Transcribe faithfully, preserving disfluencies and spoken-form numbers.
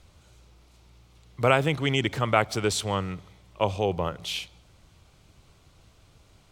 But I think we need to come back to this one a whole bunch.